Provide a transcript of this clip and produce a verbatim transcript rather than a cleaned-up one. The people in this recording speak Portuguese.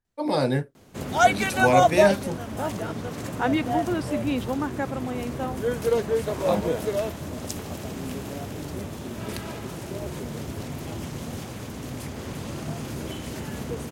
Amar, né? A gente mora perto. Amigo, vamos fazer o seguinte, vamos marcar para amanhã então.